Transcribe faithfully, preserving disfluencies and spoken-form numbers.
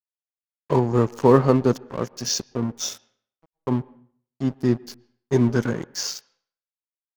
Over four hundred participants competed in the race.